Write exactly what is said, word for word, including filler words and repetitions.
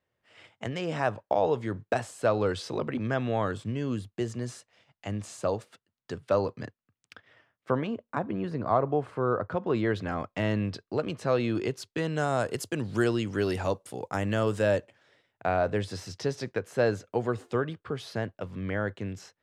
And they have all of your bestsellers, celebrity memoirs, news, business, and self-development. For me, I've been using Audible for a couple of years now, and let me tell you, it's been uh, it's been really, really helpful. I know that uh, there's a statistic that says over thirty percent of Americans